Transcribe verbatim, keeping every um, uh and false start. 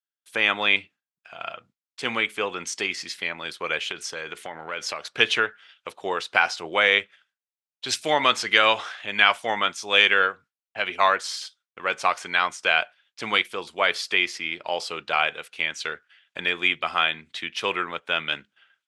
family, uh, Tim Wakefield and Stacy's family is what I should say. The former Red Sox pitcher, of course, passed away just four months ago. And now four months later, heavy hearts, the Red Sox announced that Tim Wakefield's wife, Stacy, also died of cancer. And they leave behind two children with them. And